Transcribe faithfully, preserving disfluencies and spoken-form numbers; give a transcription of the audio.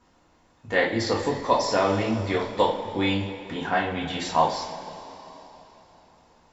There is a food court selling Deodeok Gui behind Reggie's house.